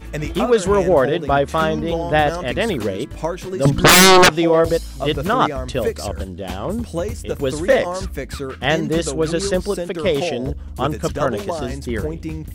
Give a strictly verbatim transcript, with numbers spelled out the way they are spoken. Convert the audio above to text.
And he was rewarded by finding that, at any rate, the plane of the orbit did not tilt up and down. It was fixed, and this was a simplification on Copernicus's theory.